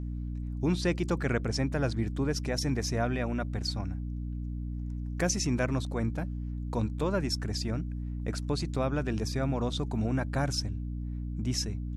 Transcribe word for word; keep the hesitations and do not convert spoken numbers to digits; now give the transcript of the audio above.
Un séquito que representa las virtudes que hacen deseable a una persona. Casi sin darnos cuenta, con toda discreción, Expósito habla del deseo amoroso como una cárcel. Dice: